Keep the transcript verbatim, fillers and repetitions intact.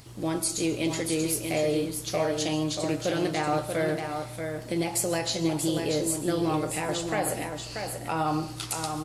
want to introduce a charter change to be put on the ballot for the next election when he is no longer parish president. Um, um,